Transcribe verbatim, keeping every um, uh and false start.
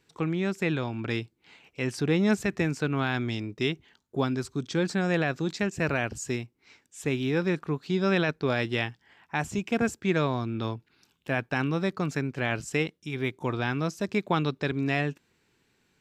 colmillos del hombre. El sureño se tensó nuevamente cuando escuchó el sonido de la ducha al cerrarse, seguido del crujido de la toalla, así que respiró hondo, tratando de concentrarse y recordándose que cuando terminara el